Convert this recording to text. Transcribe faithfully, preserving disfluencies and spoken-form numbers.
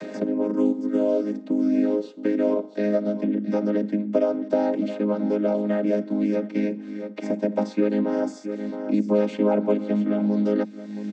Salvo rubro de estudios, pero eh, dándole, dándole tu impronta y llevándola a un área de tu vida que quizás te apasione más y puedas llevar, por ejemplo, al mundo de la